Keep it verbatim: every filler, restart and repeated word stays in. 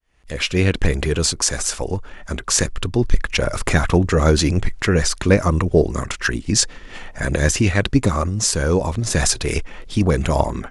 Ashley had painted a successful and acceptable picture of cattle drowsing picturesquely under walnut trees, and as he had begun, so of necessity he went on.